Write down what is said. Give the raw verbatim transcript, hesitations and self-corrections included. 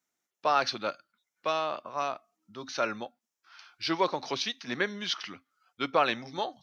Paradoxalement, je vois qu'en CrossFit, les mêmes muscles, de par les mouvements,